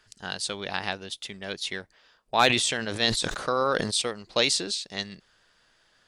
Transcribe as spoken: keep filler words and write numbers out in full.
Uh, so we, I have those two notes here. Why do certain events occur in certain places? And